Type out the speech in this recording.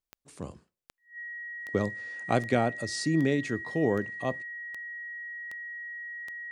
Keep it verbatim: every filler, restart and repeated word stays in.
from? Well, I've got a C major chord up